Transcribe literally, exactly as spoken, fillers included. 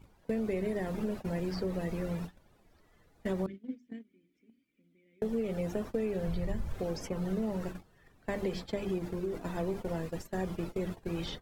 kw'embeera mbu n'okumaliza obali ono. Na bw'anywa Sabbiiti embeera y'obwire neeza kweyonjera kwosya munonga kandi ekikyahaiguru aha lw'okubanza Sabbiiti erikwija.